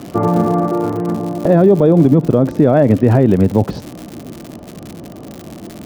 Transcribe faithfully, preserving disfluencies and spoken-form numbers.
Jeg har jobbet i Ungdom i Oppdrag siden egentlig hele mitt vokst.